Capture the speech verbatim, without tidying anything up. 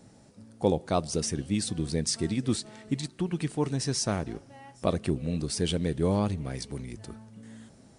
colocados a serviço dos entes queridos e de tudo o que for necessário, para que o mundo seja melhor e mais bonito.